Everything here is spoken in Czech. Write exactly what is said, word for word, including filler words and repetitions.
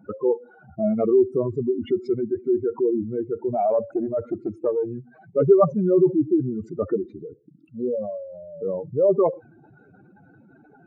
Jako, na druhou stranu jsem byl ušetřený těch jako různých jako nálad, který máš před představením. Takže vlastně mělo to plusy i minusy, také bych řekl. Jo, jo. Mělo to,